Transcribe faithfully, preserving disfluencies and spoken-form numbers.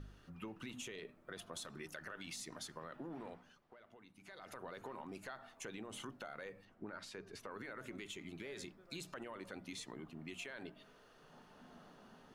duplice responsabilità gravissima, secondo me. Uno, quella politica, e l'altra quella economica, cioè di non sfruttare un asset straordinario che invece gli inglesi, gli spagnoli tantissimo negli ultimi dieci anni,